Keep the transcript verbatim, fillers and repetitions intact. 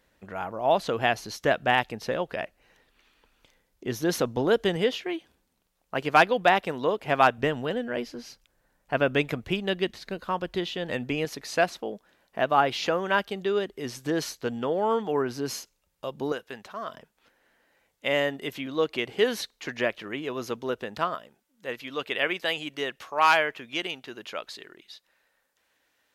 driver also has to step back and say, okay, is this a blip in history? Like if I go back and look, have I been winning races? Have I been competing against competition and being successful? Have I shown I can do it? Is this the norm or is this a blip in time? And if you look at his trajectory, it was a blip in time. That if you look at everything he did prior to getting to the Truck Series,